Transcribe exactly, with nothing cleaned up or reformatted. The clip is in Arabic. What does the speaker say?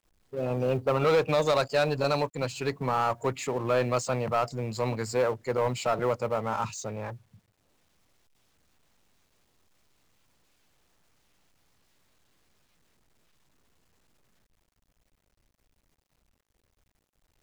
يعني انت من وجهة نظرك يعني ان انا ممكن اشترك مع كوتش اونلاين مثلا يبعت لي نظام غذائي وكده وامشي عليه واتابع معاه احسن يعني.